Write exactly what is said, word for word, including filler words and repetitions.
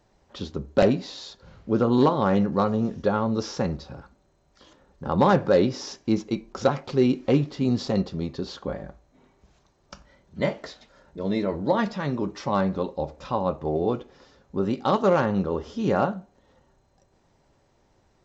as the base with a line running down the center. Now my base is exactly eighteen centimeters square. Next, you'll need a right angled triangle of cardboard with the other angle here